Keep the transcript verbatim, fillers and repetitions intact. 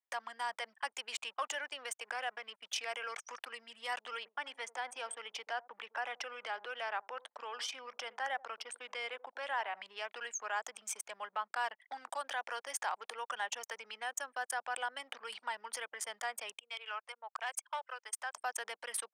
amânate. Activiștii au cerut investigarea beneficiarelor furtului miliardului. Manifestanții au solicitat publicarea celui de-al doilea raport Kroll și urgentarea procesului de recuperare a miliardului furat din sistemul bancar. Un contraprotest a avut loc în această dimineață în fața Parlamentului. Mai mulți reprezentanți ai tinerilor democrați au protestat față de presupun